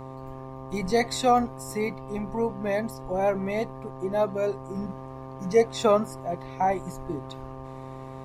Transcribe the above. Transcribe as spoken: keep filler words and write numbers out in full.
Ejection seat improvements were made to enable ejections at high speed.